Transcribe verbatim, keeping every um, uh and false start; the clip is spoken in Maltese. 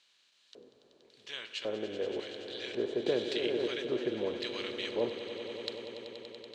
Aktar minn l-ewwel, l-inċident ma jridux il-mont.